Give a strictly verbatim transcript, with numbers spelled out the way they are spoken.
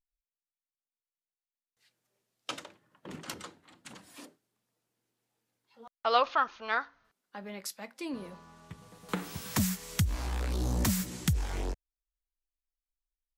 Hello, Fernfner. I've been expecting you.